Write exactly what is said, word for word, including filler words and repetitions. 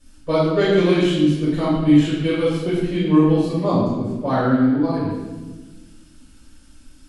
By the regulations, the company should give us fifteen rubles a month with firing and lighting.